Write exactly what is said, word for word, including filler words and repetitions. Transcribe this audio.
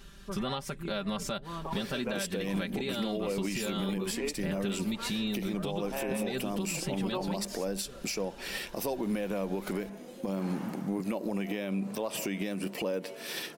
Toda a nossa, a nossa mentalidade aí, que vai criando, associando, é, transmitindo, todo o medo, todos os sentimentos. So I thought we made our work of it. Um, we've not won a game. The last three games we played,